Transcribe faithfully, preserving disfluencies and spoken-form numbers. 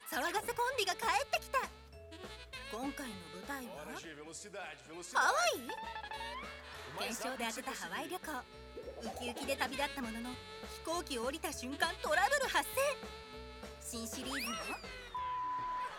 騒がせコンビが帰ってきた。今回の舞台はハワイ。検証で当てたハワイ旅行。ウキウキで旅立ったものの、飛行機を降りた瞬間トラブル発生。新シリーズの